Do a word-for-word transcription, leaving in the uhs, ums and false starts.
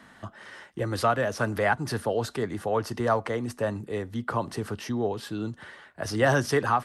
Jamen, så er det altså en verden til forskel i forhold til det Afghanistan, øh, vi kom til for tyve år siden. Altså, jeg havde selv haft